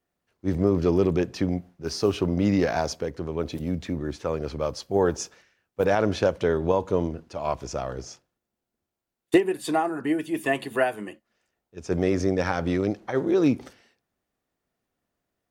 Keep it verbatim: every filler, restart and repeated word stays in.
we've moved a little bit to the social media aspect of a bunch of YouTubers telling us about sports. But Adam Schefter, welcome to Office Hours. David, it's an honor to be with you. Thank you for having me. It's amazing to have you. And I really,